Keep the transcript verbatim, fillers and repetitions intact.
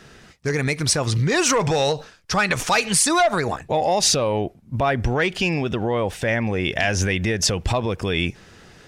They're going to make themselves miserable trying to fight and sue everyone. Well, also, by breaking with the royal family as they did so publicly,